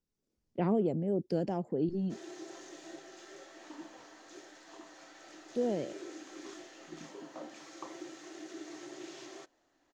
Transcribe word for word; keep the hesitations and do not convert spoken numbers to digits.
然后也没有得到回音。对。